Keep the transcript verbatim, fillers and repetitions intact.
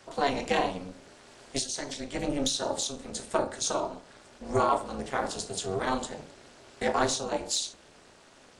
playing a game is essentially giving himself something to focus on rather than the characters that are around him. It isolates